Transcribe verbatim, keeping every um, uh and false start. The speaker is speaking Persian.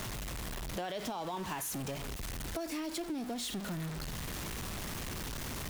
داره تاوان پس میده. با تعجب نگاش میکنم.